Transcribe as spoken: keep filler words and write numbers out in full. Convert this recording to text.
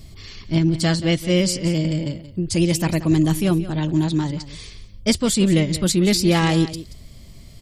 eh, muchas veces eh, seguir esta recomendación para algunas madres. Es posible, es posible si hay